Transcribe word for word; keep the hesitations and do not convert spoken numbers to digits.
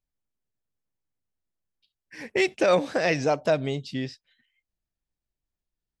Então, é exatamente isso.